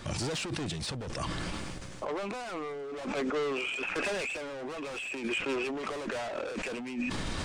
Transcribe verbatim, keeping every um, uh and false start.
Zeszły tydzień, sobota. Oglądałem, dlatego specjalnie chciałem oglądać, gdyż mój kolega termin